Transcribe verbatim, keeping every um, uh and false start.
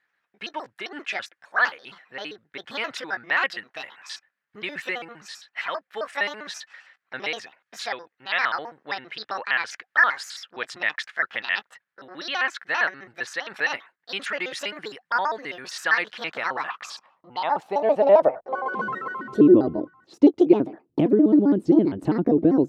People didn't just play, they began to imagine things. New things, helpful things. Amazing. So now, when people ask us what's next for Connect, we ask them the same thing. Introducing the all-new Sidekick L X. Now thinner than ever. T-Mobile, stick together. Everyone wants in on Taco Bell's